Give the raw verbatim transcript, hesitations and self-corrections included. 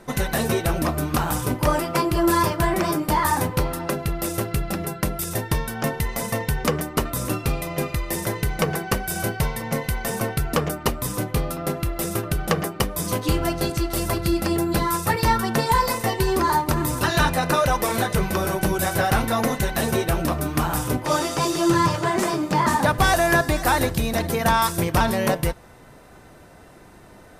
ta dan gidan gwamma kori dan jama'i barnan da ciki baki ciki baki dinya ƙwarya baki halaka biwa ba Allah ka kaura gwamnatin burgu da karan ka huta dan gidan gwamma kori dan jama'i barnan da da fara rabbi kaliki na kira mai bani rabbi